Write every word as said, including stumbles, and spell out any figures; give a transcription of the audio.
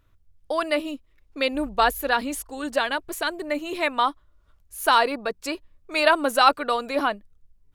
ਓਹ ਨਹੀਂ! ਮੈਨੂੰ ਬੱਸ ਰਾਹੀਂ ਸਕੂਲ ਜਾਣਾ ਪਸੰਦ ਨਹੀਂ ਹੈ, ਮਾਂ। ਸਾਰੇ ਬੱਚੇ ਮੇਰਾ ਮਜ਼ਾਕ ਉਡਾਉਂਦੇ ਹਨ।